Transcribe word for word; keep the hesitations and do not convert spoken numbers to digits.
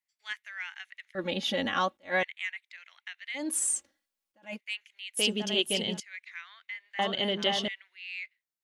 plethora of information out there and anecdotal evidence that I think needs to be taken into account. And then in addition, we